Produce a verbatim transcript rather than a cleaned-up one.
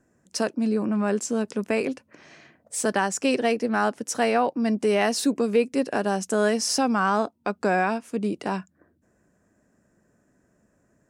tolv millioner måltider globalt. Så der er sket rigtig meget på tre år, men det er super vigtigt, og der er stadig så meget at gøre, fordi der